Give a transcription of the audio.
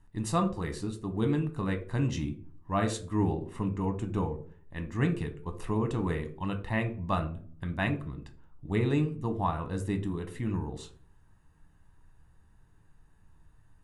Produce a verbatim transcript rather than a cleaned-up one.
In some places, the women collect kanji, rice gruel, from door to door and drink it or throw it away on a tank bund embankment, wailing the while as they do at funerals.